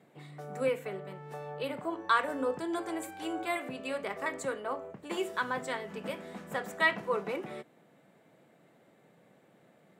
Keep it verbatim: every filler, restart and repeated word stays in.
ধুয়ে ফেলবেন। এরকম আরও নতুন নতুন স্কিন কেয়ার ভিডিও দেখার জন্য প্লিজ আমার চ্যানেলটিকে সাবস্ক্রাইব করবেন।